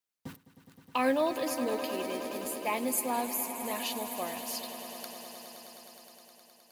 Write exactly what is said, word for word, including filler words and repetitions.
Arnold is located in Stanislaus National Forest.